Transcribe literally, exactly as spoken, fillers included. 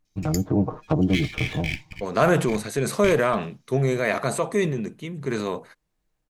남해 쪽은 가- 가본 적이 없어서. 어, 남해 쪽은 사실은 서해랑 동해가 약간 섞여 있는 느낌? 그래서